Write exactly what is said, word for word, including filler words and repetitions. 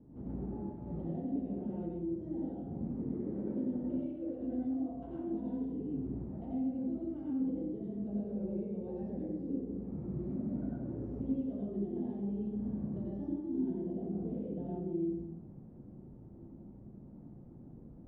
That sometimes I'm afraid down there